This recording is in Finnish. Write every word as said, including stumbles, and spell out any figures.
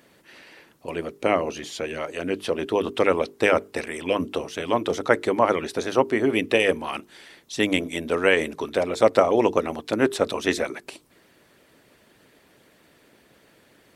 olivat pääosissa ja, ja nyt se oli tuotu todella teatteriin Lontooseen. Lontoossa kaikki on mahdollista. Se sopii hyvin teemaan Singing in the Rain, kun täällä sataa ulkona, mutta nyt satoi sisälläkin.